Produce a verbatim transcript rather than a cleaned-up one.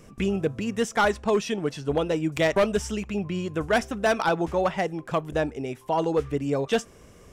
being the bee disguise potion, which is the one that you get from the sleeping bee. The rest of them I will go ahead and cover them in a follow-up video. Just